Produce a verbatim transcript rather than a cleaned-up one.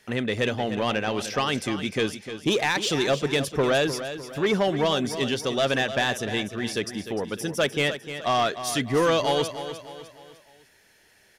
him to hit a home run, and I was trying to because he actually up against Perez three home runs in just eleven at bats and hitting three sixty-four. But since I can't, uh, Segura also.